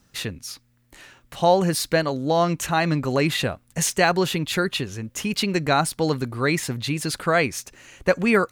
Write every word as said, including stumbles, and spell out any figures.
Paul has spent a long time in Galatia, establishing churches and teaching the gospel of the grace of Jesus Christ, that we are